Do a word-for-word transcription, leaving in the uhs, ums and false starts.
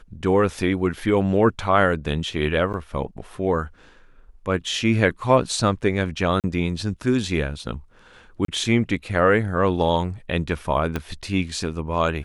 Dorothy would feel more tired than she had ever felt before, but she had caught something of John Dean's enthusiasm, which seemed to carry her along and defy the fatigues of the body.